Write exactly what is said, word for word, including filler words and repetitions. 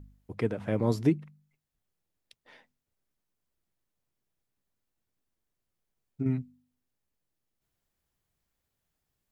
وكده، فاهم قصدي؟ مم.